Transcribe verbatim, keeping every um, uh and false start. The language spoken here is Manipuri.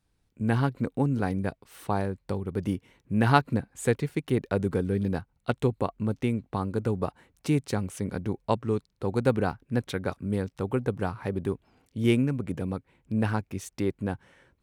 ꯅꯍꯥꯛꯅ ꯑꯣꯟꯂꯥꯏꯟꯗ ꯐꯥꯏꯜ ꯇꯧꯔꯕꯗꯤ, ꯅꯍꯥꯛꯅ ꯁꯔꯇꯤꯐꯤꯀꯦꯠ ꯑꯗꯨꯒ ꯂꯣꯏꯅꯅ ꯑꯇꯣꯞꯄ ꯃꯇꯦꯡ ꯄꯥꯡꯒꯗꯧꯕ ꯆꯦ-ꯆꯥꯡꯁꯤꯡ ꯑꯗꯨ ꯑꯞꯂꯣꯗ ꯇꯧꯒꯗꯕ꯭ꯔꯥ ꯅꯠꯇ꯭ꯔꯒ ꯃꯦꯜ ꯇꯧꯒꯗꯕ꯭ꯔꯥ ꯍꯥꯏꯕꯗꯨ ꯌꯦꯡꯅꯕꯒꯤꯗꯃꯛ ꯅꯍꯥꯛꯀꯤ ꯁ꯭ꯇꯦꯠꯅ